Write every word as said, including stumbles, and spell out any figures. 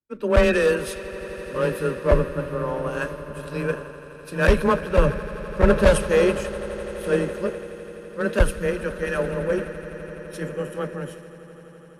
it the way it is. Mine says brother printer and all that. Just leave it. See, now you come up to the print a test page. So you click print a test page. Okay, now we're going to wait. See if it goes to my printer.